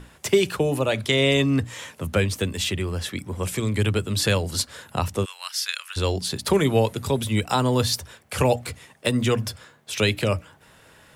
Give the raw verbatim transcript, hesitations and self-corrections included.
take over again. They've bounced into Sherrill this week. Well, they're feeling good about themselves after the last set of results. It's Tony Watt, the club's new analyst. Croc injured, striker